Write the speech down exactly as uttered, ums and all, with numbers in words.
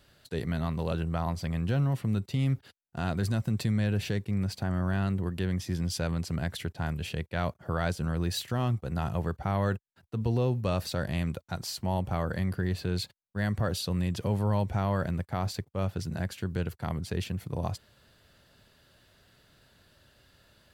statement on the legend balancing in general from the team. Uh, there's nothing too meta shaking this time around. We're giving Season seven some extra time to shake out. Horizon released strong, but not overpowered. The below buffs are aimed at small power increases. Rampart still needs overall power, and the Caustic buff is an extra bit of compensation for the lost.